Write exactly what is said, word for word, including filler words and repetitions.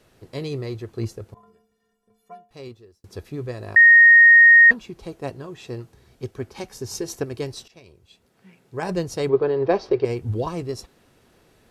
in any major police department. The front page is, it's a few bad apples. Once you take that notion, it protects the system against change. Right. Rather than say, we're going to investigate why this